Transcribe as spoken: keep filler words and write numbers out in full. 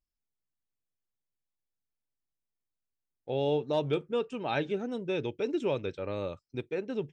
어, 나 몇몇 좀 알긴 하는데 너 밴드 좋아한다 했잖아. 근데 밴드도